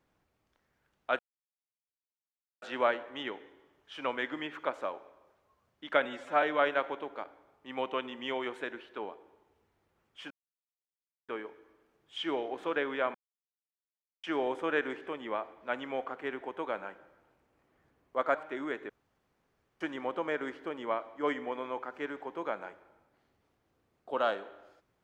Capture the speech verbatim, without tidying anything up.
味わい見よ、主の恵み深さを。いかに幸いなことか、身元に身を寄せる人は。主の人よ、主を恐れ敬う。主を恐れる人には何も欠けることがない。分かって飢えて、主に求める人には良いものの欠けることがない。こらえよ、